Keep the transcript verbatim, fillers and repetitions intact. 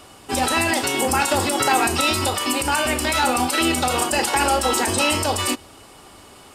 Y hacer fumándose un tabaquito. Mi madre pegaba un grito, ¿dónde están los muchachitos?